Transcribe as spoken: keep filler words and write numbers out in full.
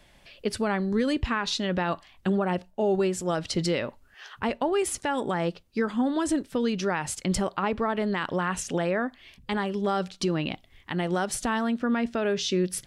It's what I'm really passionate about and what I've always loved to do. I always felt like your home wasn't fully dressed until I brought in that last layer, and I loved doing it. And I love styling for my photo shoots,